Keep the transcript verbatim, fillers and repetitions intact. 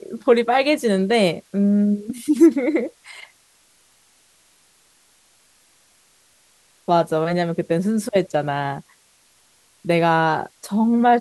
볼이 빨개지는데, 음, 맞아. 왜냐면 그땐 순수했잖아. 내가 정말